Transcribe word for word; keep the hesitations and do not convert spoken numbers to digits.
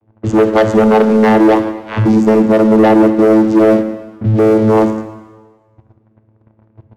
Situación ordinaria. Dice el formulario que dice. Menos.